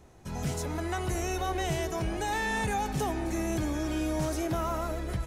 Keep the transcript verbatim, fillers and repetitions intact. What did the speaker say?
우리 첫 만난 그 밤에도 내렸던 그 눈이 오지만